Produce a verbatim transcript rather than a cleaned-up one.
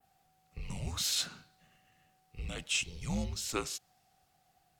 Ну-с, начнем со...